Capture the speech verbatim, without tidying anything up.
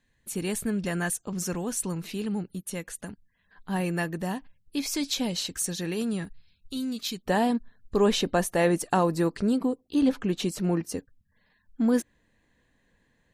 интересным для нас взрослым фильмам и текстам. А иногда, и все чаще, к сожалению, и не читаем, проще поставить аудиокнигу или включить мультик. Мы